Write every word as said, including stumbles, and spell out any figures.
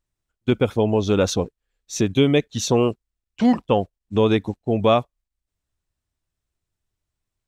de performance de la soirée. C'est deux mecs qui sont tout le temps dans des combats